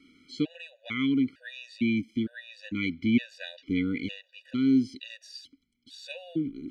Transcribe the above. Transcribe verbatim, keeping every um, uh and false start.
So many wild and crazy theories and ideas out there, and because it's so